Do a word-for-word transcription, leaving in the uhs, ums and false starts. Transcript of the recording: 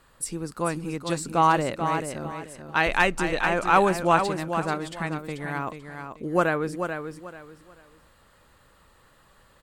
He was going. He, he had going, just he got just it. Got right? It so right? So I, I did. I, I, did I, I was watching I, I was him because I was trying to figure out what I was. What I was. What I was.